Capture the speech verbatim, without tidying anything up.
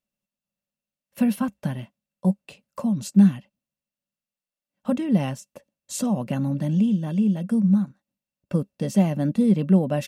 Författare och konstnär. Har du läst Sagan om den lilla, lilla gumman? Puttes äventyr i blåbärs